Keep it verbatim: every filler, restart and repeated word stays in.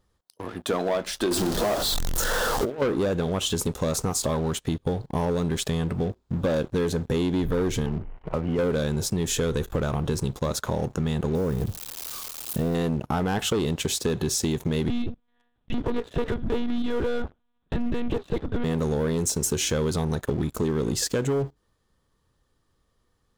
Or don't watch Disney Plus. Or, yeah, don't watch Disney Plus, not Star Wars people. All understandable. But there's a baby version of Yoda in this new show they've put out on Disney Plus called The Mandalorian. And I'm actually interested to see if maybe people get sick of Baby Yoda and then get sick of The Mandalorian since the show is on like a weekly release schedule.